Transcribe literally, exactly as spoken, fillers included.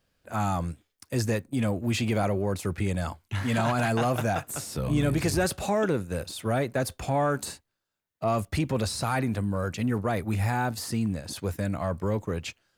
um, is that, you know, we should give out awards for P and L, you know, and I love that, so you know, amazing. Because that's part of this, right? That's part of people deciding to merge. And you're right. We have seen this within our brokerage.